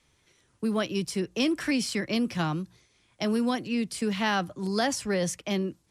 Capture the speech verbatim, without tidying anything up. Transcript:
We want you to increase your income, and we want you to have less risk and